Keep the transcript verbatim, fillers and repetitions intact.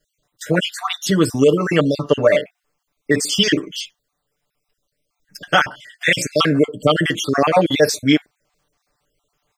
twenty twenty-two is literally a month away. It's huge. Thanks, man. Coming to Toronto, yes, we